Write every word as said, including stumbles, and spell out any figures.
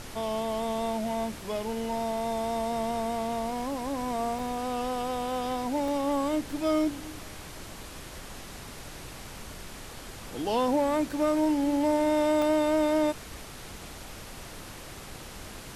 الله أكبر الله أكبر الله أكبر الله